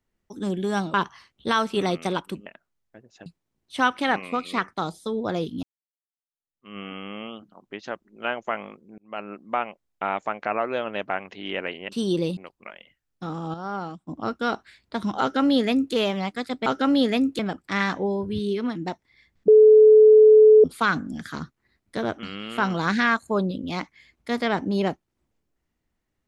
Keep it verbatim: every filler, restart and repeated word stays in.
พวกเนื้อเรื่องว่าเล่าทีอืไรจะหลับทุกมเนี่ยก็จะใช้ชอบแค่อืแบบพวกฉากต่อมสู้อะไรอย่างเงี้ยอืมของพี่ชอบนั่งฟังมันบ้างอ่าฟังการเล่าเรื่องในบางทีอะไรเงี้ยทีเลยสนุกหน่อยอ๋อของอ้อก็แต่ของอ้อก็มีเล่นเกมนะก็จะเป็นอ้อก็มีเล่นเกมแบบ อาร์ โอ วี ก็เหมือนแบบฝั่งอะค่ะก็แบบอืมฝั่งละห้าคนอย่างเงี้ยก็จะแบบมีแบบ